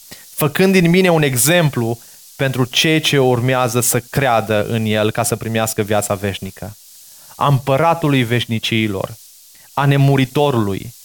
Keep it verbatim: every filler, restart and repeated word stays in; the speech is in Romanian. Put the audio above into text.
făcând din mine un exemplu pentru cei ce urmează să creadă în El ca să primească viața veșnică. A Împăratului veșniciilor, a nemuritorului,